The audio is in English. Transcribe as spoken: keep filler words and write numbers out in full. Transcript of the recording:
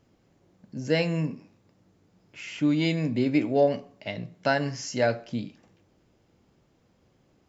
Zeng Shouyin David Wong and Tan Siah Kwee